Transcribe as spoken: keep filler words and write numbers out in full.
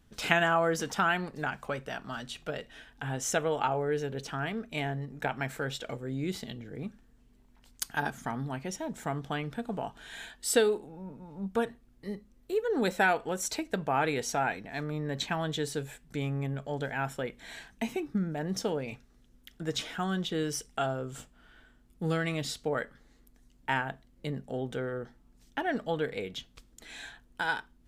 ten hours a time, not quite that much, but uh, several hours at a time, and got my first overuse injury uh, from, like I said, from playing pickleball. So, but even without, let's take the body aside, I mean, the challenges of being an older athlete, I think mentally, the challenges of learning a sport at an older, at an older age, uh,